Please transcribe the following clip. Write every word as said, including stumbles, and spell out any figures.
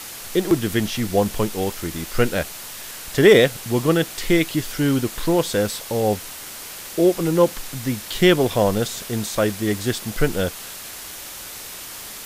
into a DaVinci one point oh three D printer. Today we're going to take you through the process of opening up the cable harness inside the existing printer